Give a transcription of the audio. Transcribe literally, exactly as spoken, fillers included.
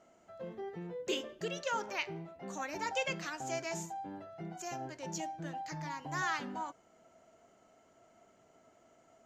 びっくり仰天、これだけで完成です。全部でじゅっぷんかからない。もう